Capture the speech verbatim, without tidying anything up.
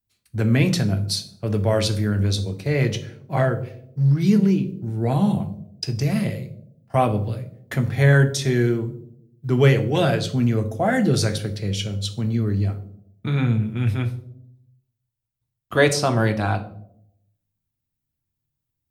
the maintenance of the bars of your invisible cage are really wrong today, probably, compared to the way it was when you acquired those expectations when you were young. Mm-hmm. Great summary, Dad.